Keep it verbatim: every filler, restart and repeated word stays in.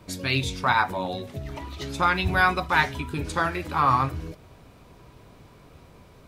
Space travel. Turning round the back, you can turn it on.